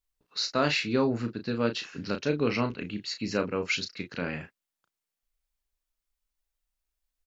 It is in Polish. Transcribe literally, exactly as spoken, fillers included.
Staś jął wypytywać, dlaczego rząd egipski zabrał wszystkie kraje.